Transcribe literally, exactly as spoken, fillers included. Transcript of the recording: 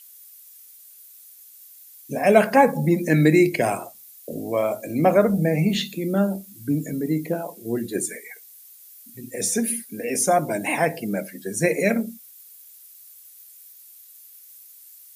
العلاقات بين أمريكا والمغرب ماهيش كيما بين أمريكا والجزائر. للأسف العصابة الحاكمة في الجزائر